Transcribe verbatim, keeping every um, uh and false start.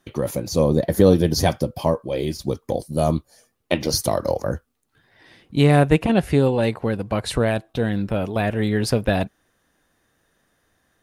Griffin. So I feel like they just have to part ways with both of them and just start over. Yeah, they kind of feel like where the Bucks were at during the latter years of that